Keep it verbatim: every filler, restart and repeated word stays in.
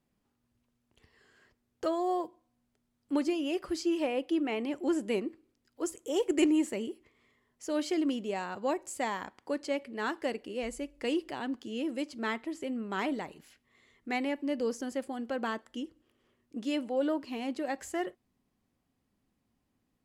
तो मुझे ये खुशी है कि मैंने उस दिन, उस एक दिन ही सही, सोशल मीडिया, व्हाट्सएप को चेक ना करके ऐसे कई काम किए विच मैटर्स इन माई लाइफ। मैंने अपने दोस्तों से फ़ोन पर बात की। ये वो लोग हैं जो अक्सर